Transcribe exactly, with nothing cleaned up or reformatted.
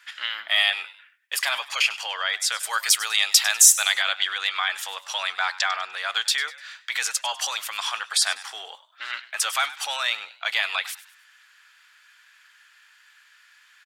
Mm. And it's kind of a push and pull, right? So if work is really intense, then I got to be really mindful of pulling back down on the other two because it's all pulling from the one hundred percent pool. Mm-hmm. And so if I'm pulling, again, like